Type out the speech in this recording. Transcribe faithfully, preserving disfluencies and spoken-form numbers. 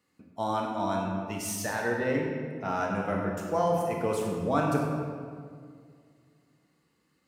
on on the Saturday, uh, November twelfth. It goes from one to